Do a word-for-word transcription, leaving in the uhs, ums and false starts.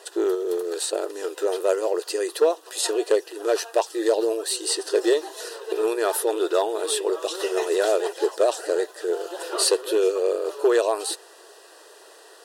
Parce que ça met un peu en valeur le territoire. Puis c'est vrai qu'avec l'image Parc du Verdon aussi, c'est très bien. Et nous, on est à fond dedans, hein, sur le partenariat avec le parc, avec euh, cette euh, cohérence.